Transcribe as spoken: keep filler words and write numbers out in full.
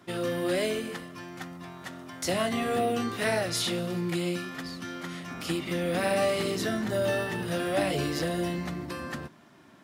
Your way down your road and past your gates. Keep your eyes on the horizon.